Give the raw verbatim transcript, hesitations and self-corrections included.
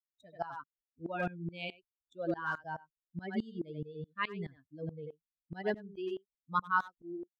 ꯅꯠꯇ꯭ꯔꯒ ꯋꯔꯝ ꯅꯦꯛ ꯆꯣꯂꯥꯒ ꯃꯔꯤ ꯂꯩꯅꯩ ꯍꯥꯏꯅ ꯂꯧꯅꯩ, ꯃꯔꯝꯗꯤ ꯃꯍꯥꯛꯄꯨ